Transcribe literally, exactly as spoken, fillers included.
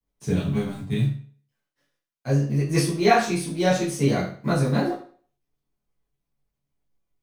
בסדר, לא הבנתי. אז זו סוגיה שהיא סוגיה של סייג. מה זה אומר?